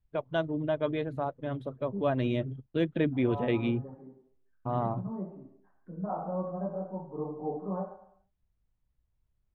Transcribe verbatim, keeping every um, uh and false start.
अपना घूमना कभी ऐसे साथ में हम सबका हुआ नहीं है, तो एक ट्रिप भी हो जाएगी। हाँ वैसे मैं हाँ। बताऊँ एक चीज, तुम ना अपना वो तुम्हारे पास वो गोप्रो है?